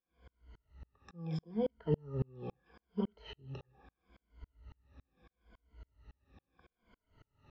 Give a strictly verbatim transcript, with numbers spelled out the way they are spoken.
Незнайка на Луне мультфильм.